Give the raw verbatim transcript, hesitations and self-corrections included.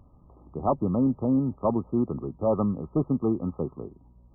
to help you maintain, troubleshoot, and repair them efficiently and safely.